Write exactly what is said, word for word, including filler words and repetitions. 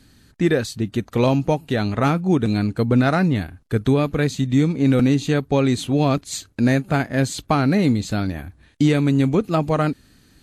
Tidak sedikit kelompok yang ragu dengan kebenarannya. Ketua Presidium Indonesia Police Watch, Neta S. Pane misalnya, ia menyebut laporan